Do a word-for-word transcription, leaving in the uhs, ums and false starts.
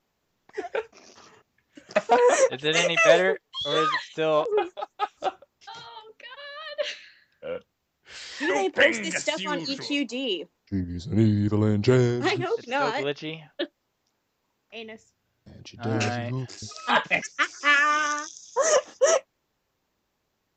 Is it any better, or is it still? Oh God! Do they post this stuff on E Q D? She's an evil engine. I hope it's not. So glitchy. Anus. And she does. All right.